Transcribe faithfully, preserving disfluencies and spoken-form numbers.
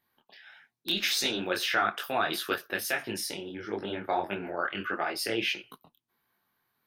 Each scene was shot twice, with the second scene usually involving more improvisation.